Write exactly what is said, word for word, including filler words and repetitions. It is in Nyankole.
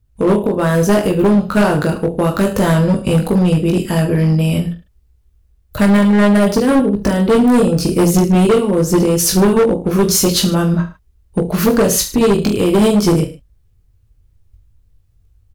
orw'okubanza ebiro mukaaga okwakataano enkumi ibiri abiri n'ena. Kananura nagira ngu butande nyingi ezibiireho zireesirweho okuvugisa ekimama, okuvuga sipiidi erengire